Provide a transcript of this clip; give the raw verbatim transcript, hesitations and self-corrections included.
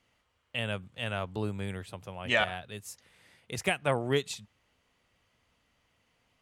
and a and a Blue Moon or something like yeah. that. It's it's got the rich